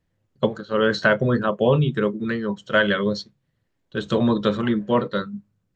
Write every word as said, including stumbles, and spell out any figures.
Como que solo está como en Japón y creo que una en Australia, algo así. Entonces todo como que todo eso lo importan.